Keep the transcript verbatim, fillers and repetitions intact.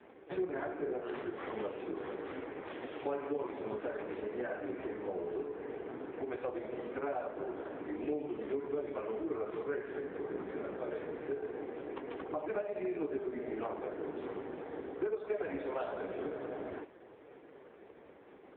Alcune altre informazioni. Quali luoghi sono stati disegnati in che modo, come è stato infiltrato il mondo di Giordani, fanno pure la sorretta in protezione apparente, ma prima di dirlo devo dirvi un'altra cosa. Dello schema di Sonata